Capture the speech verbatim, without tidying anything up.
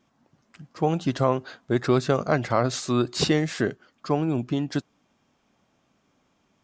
庄继昌为浙江按察司佥事，庄用宾之子。